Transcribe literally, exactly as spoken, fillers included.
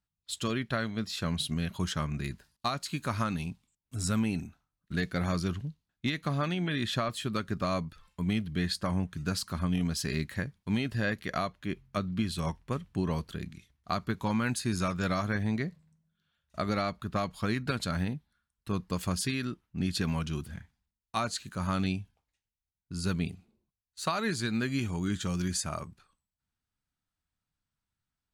Story time with شمس میں خوش آمدید۔ آج کی کہانی زمین لے کر حاضر ہوں۔ یہ کہانی میری اشاعت شدہ کتاب امید بیچتا ہوں کہ دس کہانیوں میں سے ایک ہے۔ امید ہے کہ آپ کے ادبی ذوق پر پورا اترے گی۔ آپ کے کامنٹس ہی زیادہ راہ رہیں گے۔ اگر آپ کتاب خریدنا چاہیں تو تفاصیل نیچے موجود ہیں۔ آج کی کہانی زمین۔ ساری زندگی ہوگی چودھری صاحب،